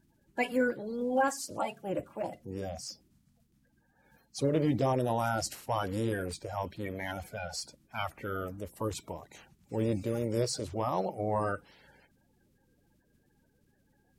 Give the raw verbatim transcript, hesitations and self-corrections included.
but you're less likely to quit. Yes. So what have you done in the last five years to help you manifest after the first book? Were you doing this as well, or?